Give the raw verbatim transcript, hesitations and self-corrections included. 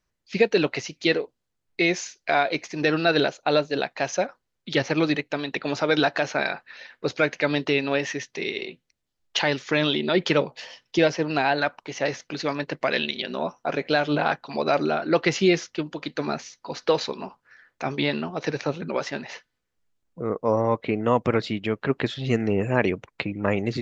Fíjate, lo que sí quiero es ah, extender una de las alas de la casa y hacerlo directamente. Como sabes, la casa pues prácticamente no es este child friendly, ¿no? Y quiero, quiero hacer una ala que sea exclusivamente para el niño, ¿no? Arreglarla, acomodarla. Lo que sí es que un poquito más costoso, ¿no? También, ¿no? Hacer estas renovaciones. O- ok, no, pero sí, yo creo que eso sí es necesario, porque imagínese